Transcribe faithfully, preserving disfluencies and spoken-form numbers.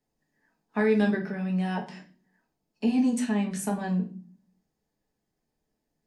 I remember growing up, anytime someone